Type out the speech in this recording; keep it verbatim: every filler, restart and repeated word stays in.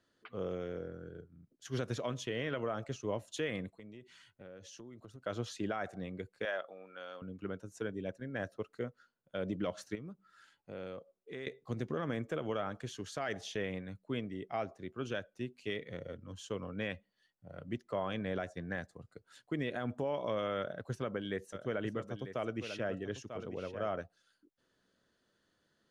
eh, scusate, on-chain, lavora anche su off-chain, quindi eh, su, in questo caso, C-Lightning, che è un, un'implementazione di Lightning Network eh, di Blockstream, eh, e contemporaneamente lavora anche su sidechain, quindi altri progetti che eh, non sono né eh, Bitcoin né Lightning Network. Quindi è un po', eh, questa è la bellezza, tu hai la libertà totale di scegliere su cosa vuoi lavorare.